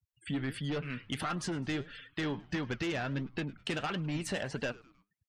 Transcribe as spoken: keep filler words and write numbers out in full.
fire v fire mm. i fremtiden. Det er, jo, det, er jo, det er jo, hvad det er, men den generelle meta, altså der,